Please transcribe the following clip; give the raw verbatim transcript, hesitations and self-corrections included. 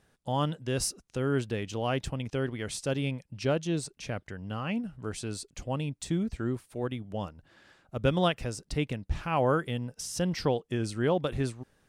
On this Thursday, July twenty-third, we are studying Judges chapter nine, verses twenty-two through forty-one. Abimelech has taken power in central Israel, but his